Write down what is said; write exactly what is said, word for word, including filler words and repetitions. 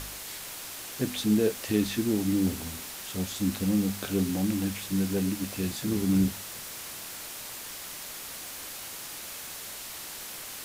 hepsinde tesiri oluyor. Sarsıntının, kırılmanın hepsinde belli bir tesiri oluyor.